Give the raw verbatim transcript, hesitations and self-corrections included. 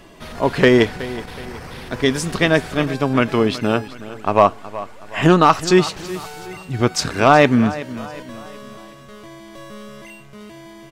Okay. Okay, diesen Trainer treffe ich nochmal durch, ne? Aber einundachtzig? Übertreiben.